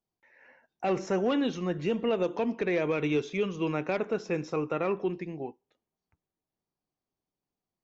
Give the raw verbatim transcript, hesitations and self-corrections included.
El següent és un exemple de com crear variacions d'una carta sense alterar el contingut.